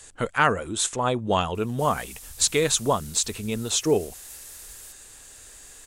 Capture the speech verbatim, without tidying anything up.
Her arrows fly wild and wide, scarce one sticking in the straw.